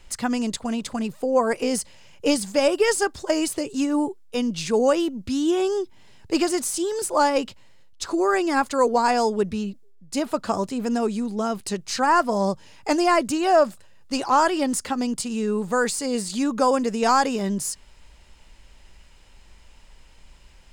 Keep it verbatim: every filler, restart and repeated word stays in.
It's coming in twenty twenty-four. Is is Vegas a place that you enjoy being? Because it seems like touring after a while would be difficult, even though you love to travel. And the idea of the audience coming to you versus you going to the audience.